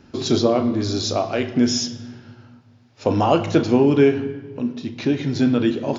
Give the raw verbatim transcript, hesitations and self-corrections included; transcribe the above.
sozusagen dieses Ereignis vermarktet wurde. Und die Kirchen sind natürlich auch